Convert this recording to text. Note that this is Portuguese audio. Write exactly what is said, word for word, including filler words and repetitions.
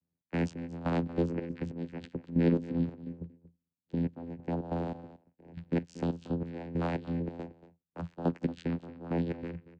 Às vezes há um problema que as pessoas que primeiro têm fazer aquela reflexão sobre a imagem, a foto que tinha para a imagem.